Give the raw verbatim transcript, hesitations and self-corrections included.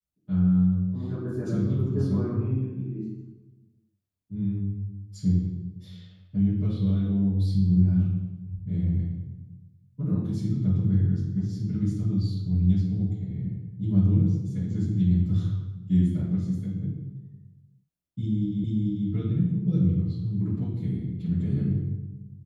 Ah, Como que apreciar las sí, tienes cosas que razón. fueron y, y listo. Mm, sí, a mí me pasó algo singular. Eh, bueno, aunque siento tanto de, de que siempre he visto a los como niños como que inmaduros, o sea, ese sentimiento que es tan persistente. Y, y- pero tenía un grupo de amigos, un grupo que, que me caía bien.